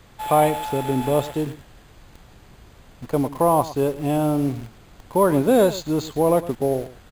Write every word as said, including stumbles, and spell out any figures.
pipes that have been busted. You come across it, and according to this, this electrical